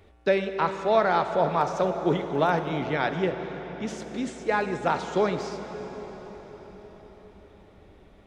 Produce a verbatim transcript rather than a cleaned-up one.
Tem, afora a formação curricular de engenharia, especializações